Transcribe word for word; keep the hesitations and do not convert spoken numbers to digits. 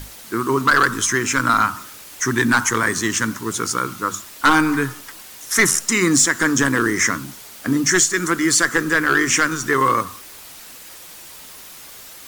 those by registration are through the naturalization process. Just, and fifteen second generation. And interesting for these second generations, they were